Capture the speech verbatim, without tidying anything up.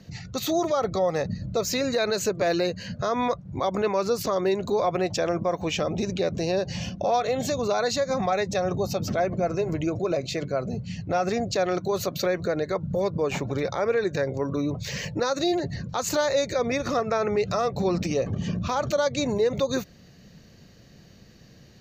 कसूरवार कौन है? तफसील जानने से पहले हम अपने मौजूद सामीन को अपने चैनल पर खुशामदीद कहते हैं और इनसे गुजारिश है कि हमारे चैनल को सब्सक्राइब कर दें, वीडियो को लाइक शेयर कर दें। नादरीन, चैनल को सब्सक्राइब करने का बहुत बहुत शुक्रिया, I am really thankful to you. Nadreen, असरा एक अमीर ख़ानदान में आँख खोलती है, हर तरह की नेमतों की